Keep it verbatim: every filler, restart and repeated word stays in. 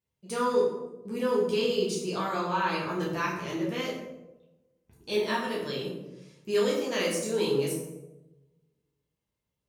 don't we don't gauge the R O I on the back end of it, inevitably, the only thing that it's doing is